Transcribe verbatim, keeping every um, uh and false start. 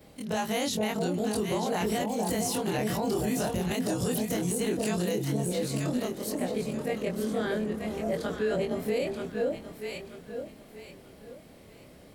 Barège, maire de Montauban, la réhabilitation de la Grande Rue va permettre de revitaliser le cœur de la ville. Je suis contente pour ce quartier Picouffel qui a besoin d'être un peu rénové.